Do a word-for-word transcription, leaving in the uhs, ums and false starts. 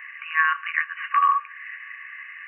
the uh, later this fall.